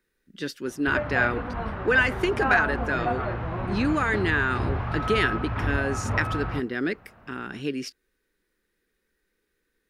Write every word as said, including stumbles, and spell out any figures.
just was knocked out. When I think about it, though, you are now, again, because after the pandemic, uh, Haiti